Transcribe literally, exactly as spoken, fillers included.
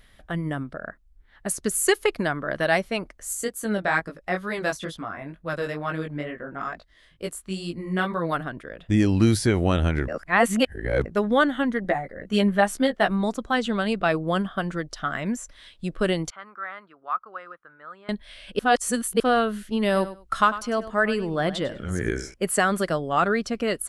a number. A specific number that I think sits in the back of every investor's mind, whether they want to admit it or not. It's the number one hundred. The elusive one hundred. The one hundred bagger, the investment that multiplies your money by one hundred times. You put in ten grand, you walk away with a million. If it's of, you know, cocktail party legends. It sounds like a lottery ticket.